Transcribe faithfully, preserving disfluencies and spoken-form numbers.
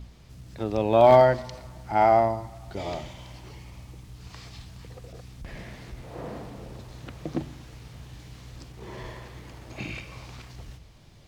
to the Lord our God.